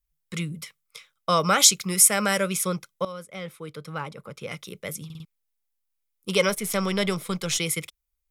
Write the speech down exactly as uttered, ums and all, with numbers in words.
prűd. A másik nő számára viszont az elfojtott vágyakat jelképezi. Igen, azt hiszem, hogy nagyon fontos részét